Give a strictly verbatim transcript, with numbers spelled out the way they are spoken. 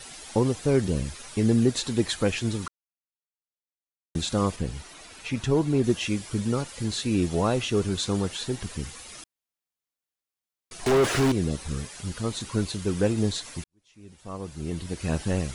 On the third day, in the midst of expressions of and stopping, she told me that she could not conceive why I showed her so much sympathy or opinion of her in consequence of the readiness with which she had followed me into the café.